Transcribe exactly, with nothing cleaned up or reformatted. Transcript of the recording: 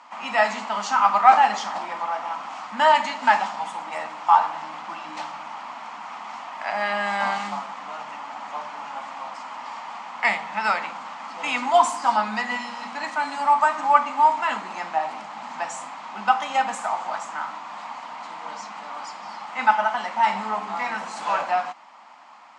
إذا جيت نغشها على براد هذا الشرحية برادها، ما جيت ما تخلصوا بالقالب الكلية. أه... ايه هذولي في موست كمان من البريفرال نيوروباثي الوردنج هوف ما نقول جنبالي بس، والبقية بس عفوا أسنان. ايه ما قد أقول لك هاي نيوروبوتينوس ديسوردر